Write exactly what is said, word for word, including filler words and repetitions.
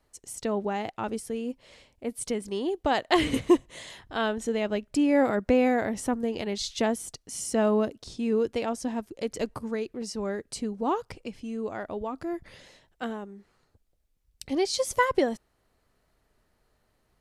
still wet. Obviously it's Disney, but um so they have like deer or bear or something, and it's just so cute. They also have, it's a great resort to walk if you are a walker, um and it's just fabulous.